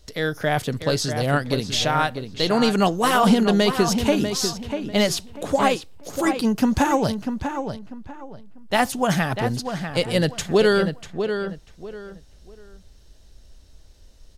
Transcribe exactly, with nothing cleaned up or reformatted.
aircraft in places aircraft they aren't getting shot. Getting they don't even allow him to make his case. And it's quite freaking compelling. compelling. compelling. That's what happens, That's what happens in, in a Twitter, in a Twitter, in a Twitter